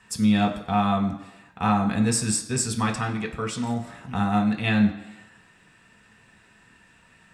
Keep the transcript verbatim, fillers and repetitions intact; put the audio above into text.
hits me up. Um, um, and this is, this is my time to get personal. Um, and